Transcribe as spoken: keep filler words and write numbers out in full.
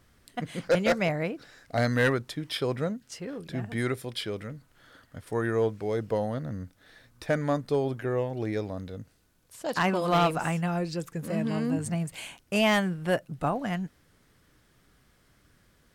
And you're married? I am married with two children. Two, Two yes. beautiful children. My four-year-old boy, Bowen, and ten-month-old girl, Leah London. Such I cool love, names. I know, I was just going to say mm-hmm. I love those names. And the Bowen,